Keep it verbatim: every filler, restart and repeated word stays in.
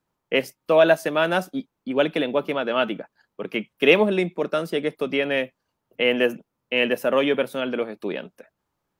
es todas las semanas, y, igual que lenguaje y matemática, porque creemos en la importancia que esto tiene en el, en el desarrollo personal de los estudiantes.